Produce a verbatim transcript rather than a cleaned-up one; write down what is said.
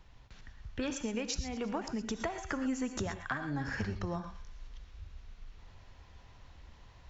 Песня «Вечная любовь» на китайском языке. Анна Хрипло.